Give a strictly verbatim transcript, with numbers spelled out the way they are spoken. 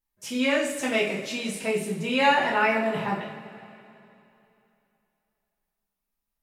Tia's to make a cheese quesadilla, and I am in heaven.